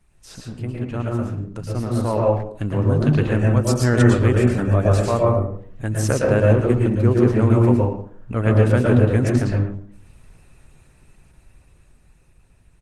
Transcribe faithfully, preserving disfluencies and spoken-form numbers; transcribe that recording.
So came to Jonathan, the son of Saul, and lamented to him what snares were laid for him by his father, and said that he had been guilty of no evil, nor had defended against him.